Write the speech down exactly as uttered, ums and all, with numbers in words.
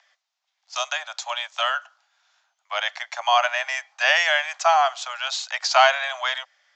Sunday the twenty-third, but it could come out at any day or any time, so just excited and waiting.